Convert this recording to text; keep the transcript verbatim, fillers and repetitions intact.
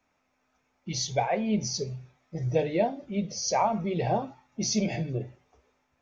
Issebɛed yid-sen: d dderya i d-tesɛa Bilha i Si Mḥemmed.